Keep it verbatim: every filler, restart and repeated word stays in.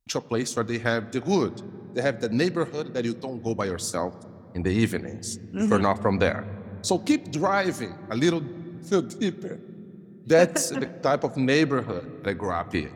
to a place where they have the wood. They have the neighborhood that you don't go by yourself in the evenings, mm-hmm. if you're not from there. So keep driving a little, little deeper. That's the type of neighborhood that I grew up in.